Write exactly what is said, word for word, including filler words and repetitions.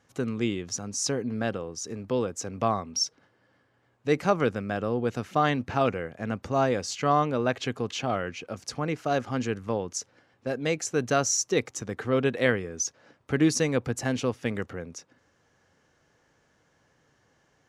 often leaves on certain metals in bullets and bombs. They cover the metal with a fine powder and apply a strong electrical charge of twenty-five hundred volts that makes the dust stick to the corroded areas, producing a potential fingerprint.